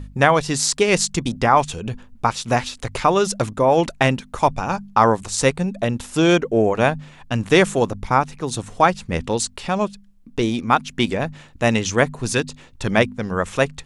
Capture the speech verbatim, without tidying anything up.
Now it is scarce to be doubted but that the colours of gold and copper are of the second and third order, and therefore the particles of white metals cannot be much bigger than is requisite to make them reflect